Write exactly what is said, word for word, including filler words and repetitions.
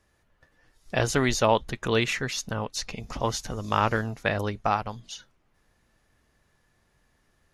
As a result, the glacier snouts came close to the modern valley bottoms.